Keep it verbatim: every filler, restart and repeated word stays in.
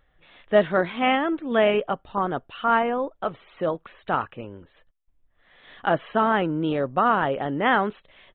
that her hand lay upon a pile of silk stockings. A sign nearby announced